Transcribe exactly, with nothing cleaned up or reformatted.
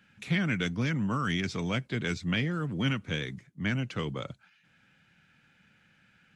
Canada, Glenn Murray is elected as mayor of Winnipeg, Manitoba.